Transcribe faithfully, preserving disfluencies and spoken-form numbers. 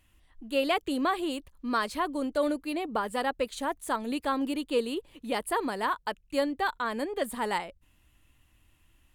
गेल्या तिमाहीत माझ्या गुंतवणुकीने बाजारापेक्षा चांगली कामगिरी केली याचा मला अत्यंत आनंद झालाय.